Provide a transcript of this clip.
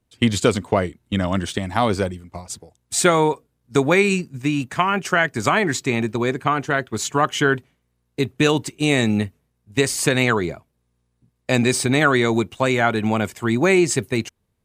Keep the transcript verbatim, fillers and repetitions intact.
He just doesn't quite, you know, understand how is that even possible. So the way the contract, as I understand it, the way the contract was structured, it built in this scenario. And this scenario would play out in one of three ways. If they